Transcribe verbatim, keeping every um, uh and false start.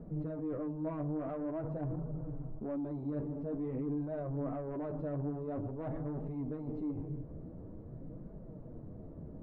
يتبع الله عورته، ومن يتبع الله عورته يفضحه في بيته.